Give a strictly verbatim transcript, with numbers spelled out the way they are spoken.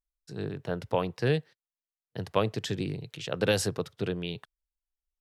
te endpointy, endpointy, czyli jakieś adresy, pod którymi